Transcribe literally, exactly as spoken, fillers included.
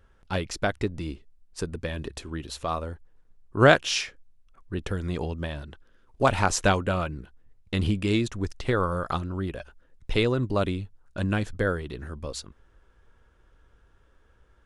"I expected thee," said the bandit to Rita's father. "Wretch!" returned the old man, "what hast thou done?" And he gazed with terror on Rita, pale and bloody, a knife buried in her bosom.